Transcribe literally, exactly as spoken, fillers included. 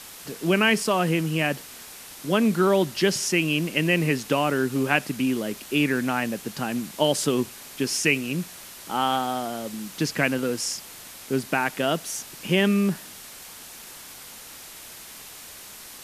when I saw him, he had one girl just singing, and then his daughter, who had to be like eight or nine at the time, also just singing. Um, just kind of those those backups. Him.